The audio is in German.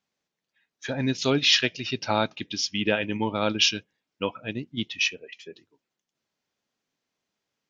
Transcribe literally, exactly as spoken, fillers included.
Für eine solch schreckliche Tat gibt es weder eine moralische noch eine ethische Rechtfertigung.